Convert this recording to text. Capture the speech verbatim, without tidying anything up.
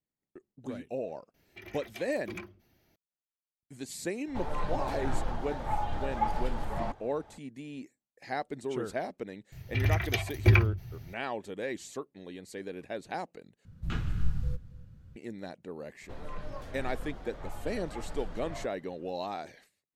We right. are. But then the same applies when when when the R T D happens or sure. is happening, and you're not going to sit here now today certainly and say that it has happened in that direction. And I think that the fans are still gun shy, going, well, I